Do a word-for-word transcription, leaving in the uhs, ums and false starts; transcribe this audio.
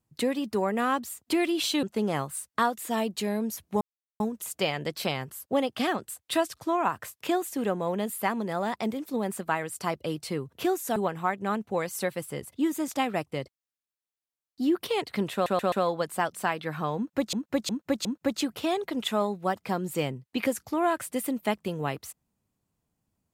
Dirty doorknobs, dirty shoe, something else. Outside germs won't. Won't stand a chance. When it counts, trust Clorox. Kill Pseudomonas, Salmonella, and influenza virus type A two. Kill S A R S on hard, non-porous surfaces. Use as directed. You can't control, control what's outside your home, but, but, but, but you can control what comes in. Because Clorox disinfecting wipes